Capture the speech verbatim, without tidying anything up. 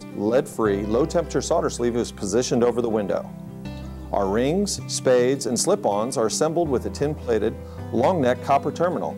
lead-free, low-temperature solder sleeve is positioned over the window. Our rings, spades, and slip-ons are assembled with a tin-plated, long-neck copper terminal.